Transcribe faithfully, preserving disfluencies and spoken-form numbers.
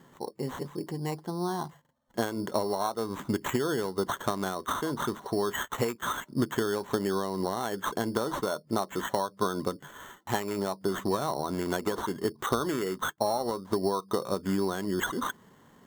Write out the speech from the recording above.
is if we can make them laugh. And a lot of material that's come out since, of course, takes material from your own lives and does that, not just Heartburn, but Hanging Up as well. I mean, I guess it, it permeates all of the work of you and your sister.